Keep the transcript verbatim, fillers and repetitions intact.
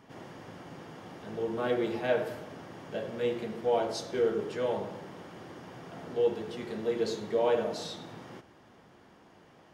And Lord, may we have that meek and quiet spirit of John. Uh, Lord, that you can lead us and guide us